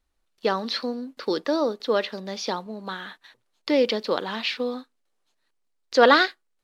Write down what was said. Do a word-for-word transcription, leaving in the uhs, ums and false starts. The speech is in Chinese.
洋葱、土豆做成的小木马对着佐拉说：“佐拉，